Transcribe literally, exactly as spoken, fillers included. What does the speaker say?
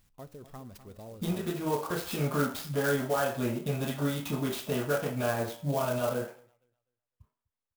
Arthur promised with all his Individual heart. Christian groups vary widely in the degree to which they recognize one another.